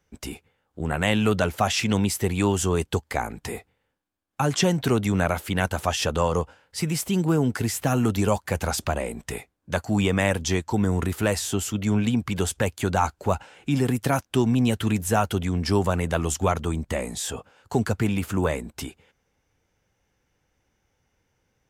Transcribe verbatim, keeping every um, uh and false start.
un anello dal fascino misterioso e toccante. Al centro di una raffinata fascia d'oro si distingue un cristallo di rocca trasparente, da cui emerge come un riflesso su di un limpido specchio d'acqua il ritratto miniaturizzato di un giovane dallo sguardo intenso, con capelli fluenti.